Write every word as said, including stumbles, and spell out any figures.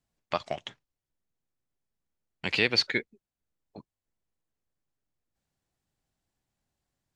par contre. Ok, parce que